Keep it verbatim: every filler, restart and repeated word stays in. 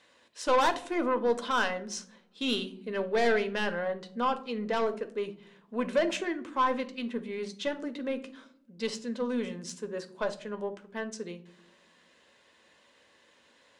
So at favourable times, he, in a wary manner, and not indelicately, would venture in private interviews gently to make distant allusions to this questionable propensity.